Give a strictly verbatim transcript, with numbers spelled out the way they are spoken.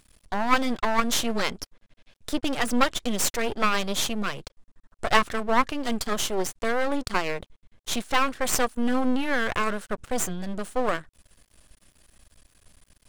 On and on she went, keeping as much in a straight line as she might, but after walking until she was thoroughly tired, she found herself no nearer out of her prison than before.